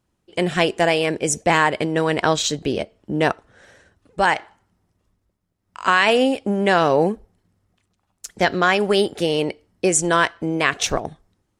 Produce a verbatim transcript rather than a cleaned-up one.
and height that I am is bad and no one else should be it. No. But I know that my weight gain is not natural.